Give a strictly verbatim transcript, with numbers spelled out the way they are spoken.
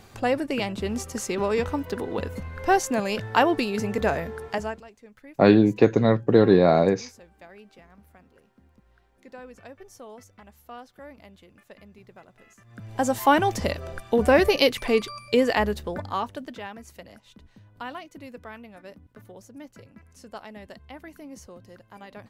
Play with the engines to see what you're comfortable with. Personally, I will be using Godot, as I'd like to improve. Hay que tener prioridades. Also very jam friendly. Godot is open source and a fast-growing engine for indie developers. As a final tip, although the itch page is editable after the jam is finished, I like to do the branding of it before submitting, so that I know that everything is sorted and I don't